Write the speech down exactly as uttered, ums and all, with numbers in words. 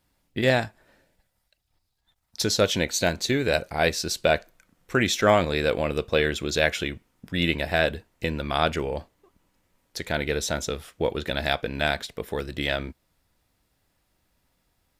Yeah, to such an extent too that I suspect pretty strongly that one of the players was actually reading ahead in the module to kind of get a sense of what was going to happen next before the D M.